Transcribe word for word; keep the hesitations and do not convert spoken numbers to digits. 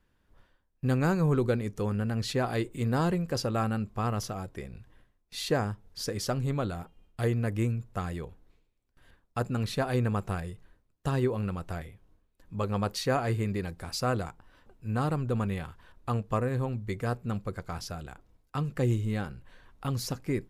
Nangangahulugan ito na nang siya ay inaring kasalanan para sa atin, siya sa isang himala ay naging tayo. At nang siya ay namatay, tayo ang namatay. Bagamat siya ay hindi nagkasala, naramdaman niya ang parehong bigat ng pagkakasala, ang kahihiyan, ang sakit,